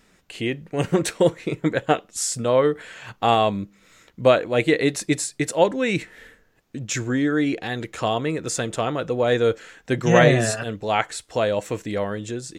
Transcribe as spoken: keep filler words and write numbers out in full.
kid when I'm talking about snow. Um, but like, yeah, it's it's it's oddly dreary and calming at the same time. Like the way the the greys yeah. and blacks play off of the oranges